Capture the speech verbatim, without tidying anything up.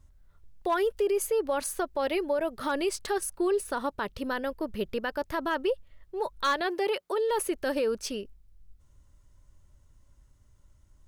ପଇଁତିରିଶି ବର୍ଷ ପରେ ମୋର ଘନିଷ୍ଠ ସ୍କୁଲ୍ ସହପାଠୀମାନଙ୍କୁ ଭେଟିବା କଥା ଭାବି ମୁଁ ଆନନ୍ଦରେ ଉଲ୍ଲସିତ ହେଉଛି।